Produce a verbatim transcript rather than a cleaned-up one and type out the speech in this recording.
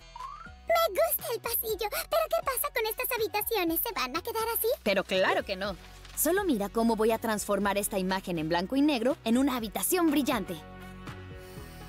Me gusta el pasillo, pero ¿qué pasa con estas habitaciones? ¿Se van a quedar así? Pero claro que no. Solo mira cómo voy a transformar esta imagen en blanco y negro en una habitación brillante.